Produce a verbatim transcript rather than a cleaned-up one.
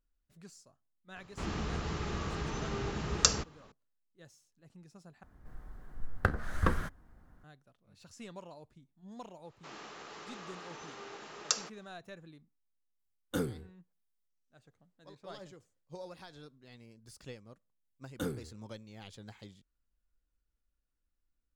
في قصة مع قصة يس لكن قصص الحق ما أقدر. الشخصية مرة أو بي مرة أو بي جدا أو بي عشان كذا ما تعرف اللي لا شكرا. والله شوف هو أول حاجة يعني ديسكليمر ما هي بس المغنية عشان نحج